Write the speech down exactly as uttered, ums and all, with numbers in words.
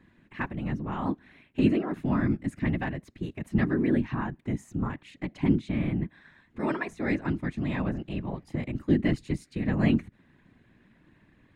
happening as well. Hazing reform is kind of at its peak. It's never really had this much attention. For one of my stories, unfortunately, I wasn't able to include this just due to length.